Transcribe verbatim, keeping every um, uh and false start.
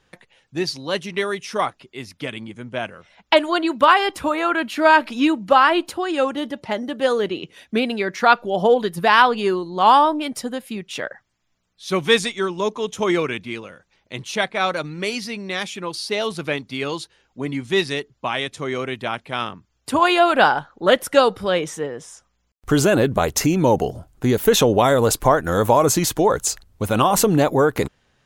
this legendary truck is getting even better. And when you buy a Toyota truck, you buy Toyota dependability, meaning your truck will hold its value long into the future. So visit your local Toyota dealer and check out amazing national sales event deals when you visit buy a toyota dot com. Toyota, let's go places. Presented by T-Mobile, the official wireless partner of Odyssey Sports. With an awesome network and